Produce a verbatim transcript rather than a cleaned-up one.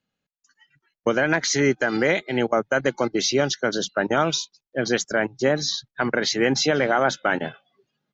Podran accedir també en igualtat de condicions que els espanyols els estrangers amb residència legal a Espanya.